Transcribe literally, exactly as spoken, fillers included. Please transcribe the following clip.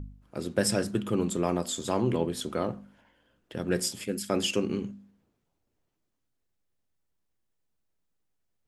Also besser als Bitcoin und Solana zusammen, glaube ich sogar. Die haben letzten vierundzwanzig Stunden.